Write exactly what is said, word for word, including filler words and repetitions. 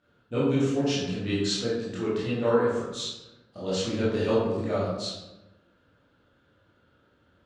No good fortune can be expected to attend our efforts unless we have the help of the gods.